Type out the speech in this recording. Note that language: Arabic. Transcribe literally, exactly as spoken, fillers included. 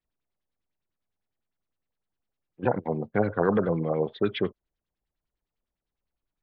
لا، ما هو المكنه الكهرباء لو ما وصلتش